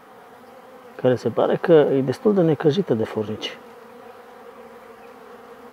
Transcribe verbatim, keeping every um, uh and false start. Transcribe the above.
care se pare că e destul de necăjită de furnici.